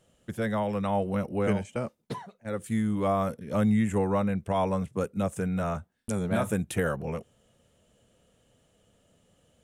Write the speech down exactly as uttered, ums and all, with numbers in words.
everything all in all went well. Finished up. Had a few uh, unusual running problems, but nothing, uh, nothing, nothing terrible. It